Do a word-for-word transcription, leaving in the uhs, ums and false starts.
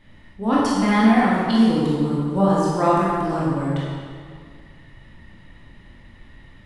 What manner of evildoer was Robert Bludward?